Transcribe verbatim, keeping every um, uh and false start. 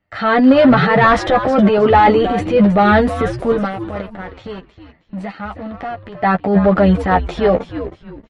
खानले महाराष्ट्रको देउलाली स्थित बार्न्स स्कुलमा पढेका थिए, जहाँ उनका पिताको बगैँचा थियो।